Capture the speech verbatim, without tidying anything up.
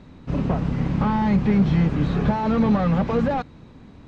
Ah, entendi. Caramba, mano, rapaziada.